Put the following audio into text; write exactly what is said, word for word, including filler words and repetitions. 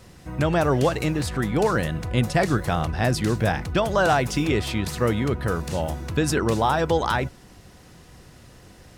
No matter what industry you're in, Integricom has your back. Don't let I T issues throw you a curveball. Visit Reliable I T.